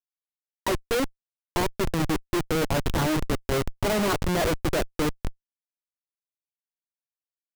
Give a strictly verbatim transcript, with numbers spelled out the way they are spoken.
I think also when people are challenged with this, try not to let it get